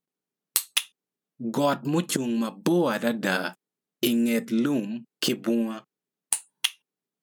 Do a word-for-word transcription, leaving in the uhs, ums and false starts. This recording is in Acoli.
Got mucung mabor adada inget lum ki bunga.